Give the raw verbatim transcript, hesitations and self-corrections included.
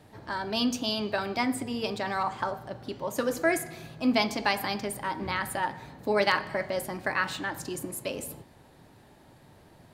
uh, maintain bone density and general health of people. So it was first invented by scientists at NASA for that purpose and for astronauts to use in space.